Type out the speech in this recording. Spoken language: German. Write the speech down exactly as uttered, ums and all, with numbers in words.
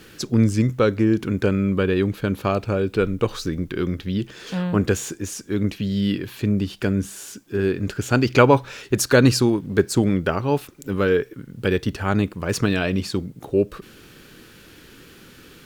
unsinkbar gilt und dann bei der Jungfernfahrt halt dann doch singt irgendwie. Mhm. Und das ist irgendwie, finde ich, ganz äh, interessant. Ich glaube auch, jetzt gar nicht so bezogen darauf, weil bei der Titanic weiß man ja eigentlich so grob,